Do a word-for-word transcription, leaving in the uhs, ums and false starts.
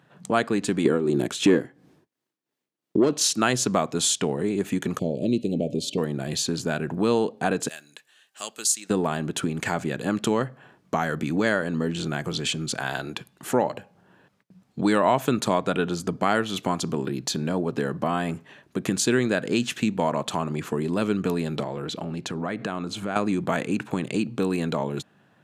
likely to be early next year. What's nice about this story, if you can call anything about this story nice, is that it will, at its end, help us see the line between caveat emptor, buyer beware in mergers and acquisitions, and fraud. We are often taught that it is the buyer's responsibility to know what they are buying, but considering that H P bought Autonomy for eleven billion dollars only to write down its value by eight point eight billion dollars,